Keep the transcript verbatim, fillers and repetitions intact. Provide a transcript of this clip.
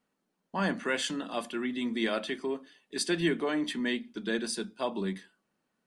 My impression after reading the article is that you're going to make the dataset public.